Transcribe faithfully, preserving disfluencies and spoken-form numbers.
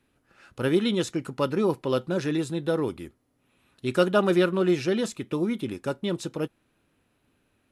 Провели несколько подрывов полотна железной дороги. И когда мы вернулись с железки, то увидели, как немцы против...